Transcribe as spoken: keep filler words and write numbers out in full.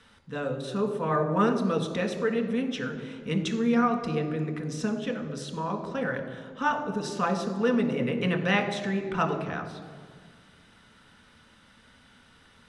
Though, so far, one's most desperate adventure into reality had been the consumption of a small claret, hot with a slice of lemon in it, in a backstreet public house.